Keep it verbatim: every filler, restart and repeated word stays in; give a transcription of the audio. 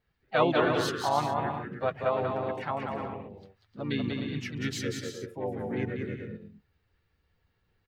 elders honored but held accountable. Let me introduce this before we read it.